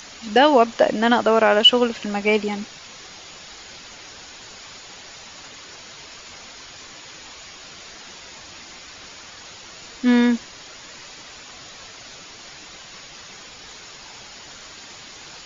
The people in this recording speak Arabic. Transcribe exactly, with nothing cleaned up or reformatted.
ده وابدأ ان انا ادور على شغل في المجال يعني. امم